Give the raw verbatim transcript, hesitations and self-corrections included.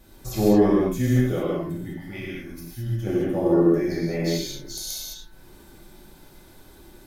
story on Dukedom to be created with two Technicolor designations.